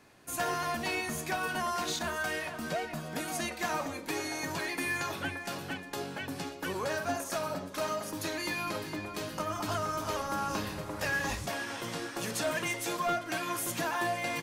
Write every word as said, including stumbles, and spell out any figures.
Sun is gonna shine. Music, I will be with you. Forever so close to you. Uh, uh, uh, yeah. You turn into a blue sky.